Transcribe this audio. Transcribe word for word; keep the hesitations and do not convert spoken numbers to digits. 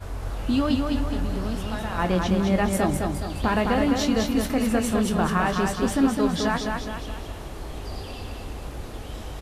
e oitenta bilhões para a área de mineração. Para garantir a fiscalização de barragens, o senador Jacques